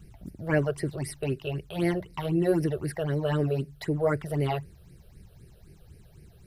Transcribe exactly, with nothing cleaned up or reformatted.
relatively speaking, and I knew that it was going to allow me to work as an actor